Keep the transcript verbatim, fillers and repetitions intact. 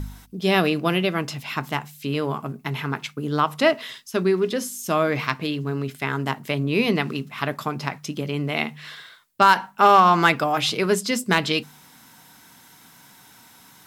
Yeah, we wanted everyone to have that feel of, and how much we loved it. So we were just so happy when we found that venue and that we had a contact to get in there. But, oh, my gosh, it was just magic.